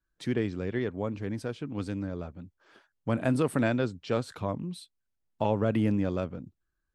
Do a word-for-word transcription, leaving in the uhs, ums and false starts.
two days later, he had one training session, was in the eleven. When Enzo Fernandez just comes already in the eleven,